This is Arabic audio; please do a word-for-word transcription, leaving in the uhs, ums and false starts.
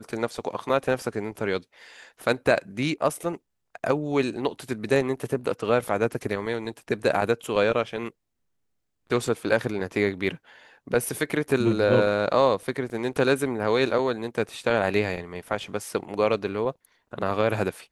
قلت لنفسك واقنعت نفسك ان انت رياضي. فانت دي اصلا اول نقطة البداية، ان انت تبدأ تغير في عاداتك اليومية، وان انت تبدأ عادات صغيرة عشان توصل في الاخر لنتيجة كبيرة. بس فكرة ال بالظبط. اه فكرة ان انت لازم الهوية الاول ان انت تشتغل عليها، يعني ما ينفعش بس مجرد اللي هو انا هغير هدفي.